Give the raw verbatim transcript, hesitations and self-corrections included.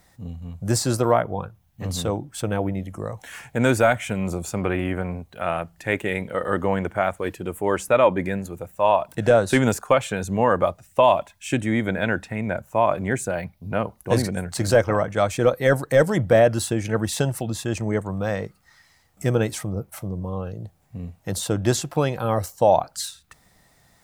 mm-hmm. this is the right one. And mm-hmm. so so now we need to grow. And those actions of somebody even uh, taking or, or going the pathway to divorce, that all begins with a thought. It does. So even this question is more about the thought. Should you even entertain that thought? And you're saying, no, don't that's, even entertain. That's exactly right, Josh. You know, every, every bad decision, every sinful decision we ever make emanates from the from the mind. Mm. And so disciplining our thoughts